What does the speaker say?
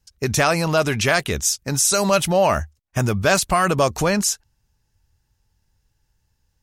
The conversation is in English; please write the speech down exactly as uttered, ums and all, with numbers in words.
Italian leather jackets, and so much more. And the best part about Quince?